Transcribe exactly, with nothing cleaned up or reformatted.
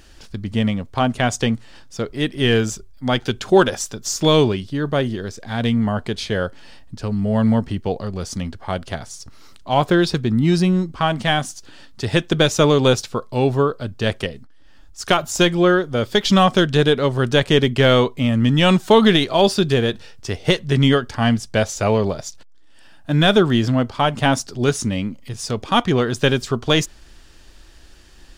to the beginning of podcasting. So it is like the tortoise that slowly, year by year, is adding market share until more and more people are listening to podcasts. Authors have been using podcasts to hit the bestseller list for over a decade. Scott Sigler, the fiction author, did it over a decade ago, and Mignon Fogarty also did it to hit the New York Times bestseller list. Another reason why podcast listening is so popular is that it's replaced